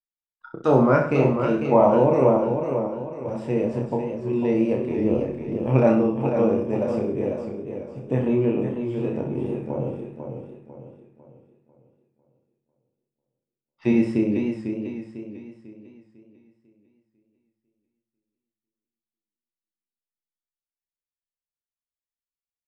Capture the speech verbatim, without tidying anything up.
No, más que en, que en Ecuador, hace, hace poco leía que yo, hablando un poco de, de la seguridad, es terrible lo que sucede también en Ecuador. Sí, sí,